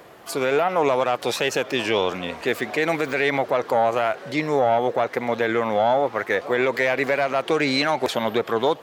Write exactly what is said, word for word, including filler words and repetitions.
Dell'anno ho lavorato sei sette giorni, che finché non vedremo qualcosa di nuovo, qualche modello nuovo, perché quello che arriverà da Torino sono due prodotti